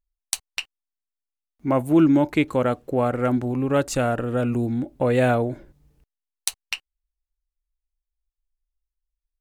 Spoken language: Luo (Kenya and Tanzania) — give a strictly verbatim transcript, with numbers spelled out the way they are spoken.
Mavul mokiko rakwar rambulu rachar ralum oyaw